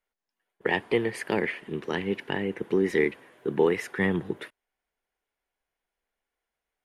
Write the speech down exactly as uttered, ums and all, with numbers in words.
Wrapped in a scarf and blinded by the blizzard, the boy scrambled.